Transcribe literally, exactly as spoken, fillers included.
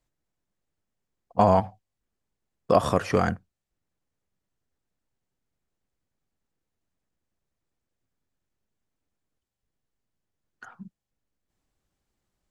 اه، تأخر شوية عنه.